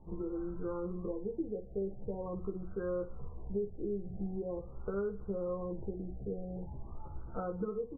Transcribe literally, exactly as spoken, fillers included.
Getting drawing negative episodes, so I'm pretty sure this is the uh, third show, I'm pretty sure. Uh, no, this is